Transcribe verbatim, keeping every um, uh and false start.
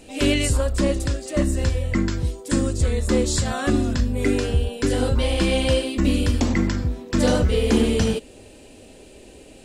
ili zote tucheze, tuchezeshane. Do baby, do baby.